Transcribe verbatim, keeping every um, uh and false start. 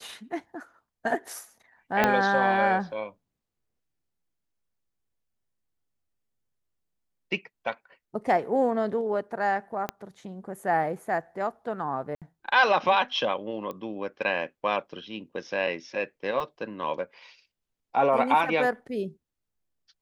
Eh, lo so, eh, lo Ah, so. Tic tac. ok, uno, due, tre, quattro, cinque, sei, sette, otto, nove. Alla faccia! uno, due, tre, quattro, cinque, sei, sette, otto e nove. Allora, A di Inizia al per P.